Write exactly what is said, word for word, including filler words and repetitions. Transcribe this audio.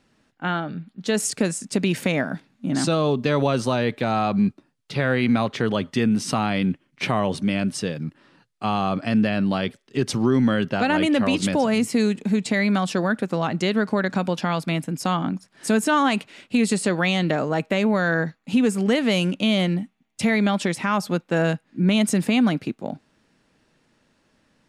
Um, just because, to be fair, you know. So there was like um, Terry Melcher like didn't sign Charles Manson. Um, and then like it's rumored that, but I like, mean, the Charles Beach Manson... Boys, who who Terry Melcher worked with a lot, did record a couple Charles Manson songs. So it's not like he was just a rando. Like they were, he was living in Terry Melcher's house with the Manson family people.